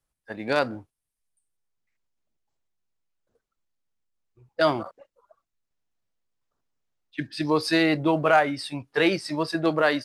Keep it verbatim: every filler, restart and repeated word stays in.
Tá ligado? Então, tipo, se você dobrar isso em três, se você dobrar isso